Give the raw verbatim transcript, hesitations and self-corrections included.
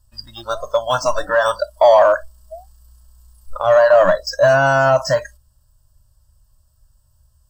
Speaking with the ones on the ground are. Alright, alright. Uh, I'll take